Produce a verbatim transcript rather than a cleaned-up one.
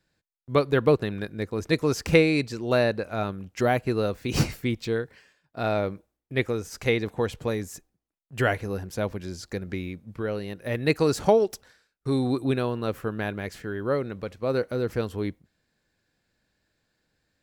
but they're both named Nicolas. Nicolas Cage led um, Dracula fe- feature. Um, Nicolas Cage, of course, plays Dracula himself, which is going to be brilliant. And Nicholas Hoult, who we know and love for Mad Max Fury Road and a bunch of other other films, will be